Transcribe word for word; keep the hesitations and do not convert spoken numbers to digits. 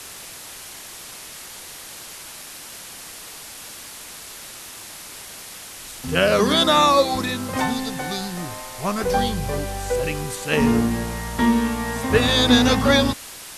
Staring out into the blue on a dreamboat setting sail, spinning a grim